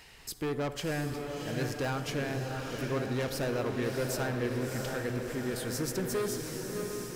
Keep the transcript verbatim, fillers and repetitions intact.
This big uptrend and this downtrend, if we go to the upside, that'll be a good sign. Maybe we can target the previous resistances.